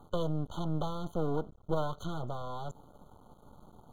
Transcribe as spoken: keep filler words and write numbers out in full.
เป็นแพนด้าฟู้ดวอล์คค่ะบอส